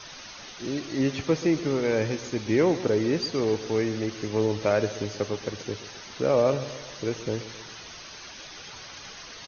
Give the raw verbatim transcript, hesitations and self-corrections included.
E, e tipo assim, tu é, recebeu pra isso ou foi meio que voluntário, assim, só pra aparecer? Da hora, interessante.